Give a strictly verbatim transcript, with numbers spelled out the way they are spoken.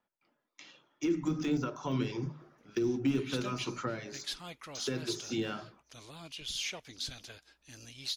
If good things are coming, they will be a pleasant surprise, said the seer. The largest shopping centre in the East